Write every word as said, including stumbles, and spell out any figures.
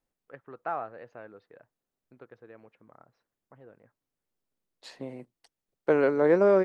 explotaba esa velocidad. Siento que sería mucho más, más idóneo. Sí, pero lo- yo lo veo